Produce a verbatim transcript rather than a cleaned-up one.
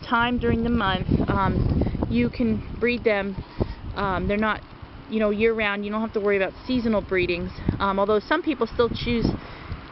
time during the month, um, you can breed them. Um, they're not, you know, year-round. You don't have to worry about seasonal breedings. Um, although some people still choose